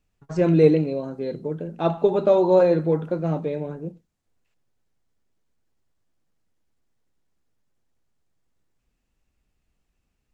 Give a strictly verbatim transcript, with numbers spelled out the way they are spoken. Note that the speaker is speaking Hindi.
से हम ले लेंगे वहां से एयरपोर्ट। आपको पता होगा एयरपोर्ट का कहाँ पे है वहां से?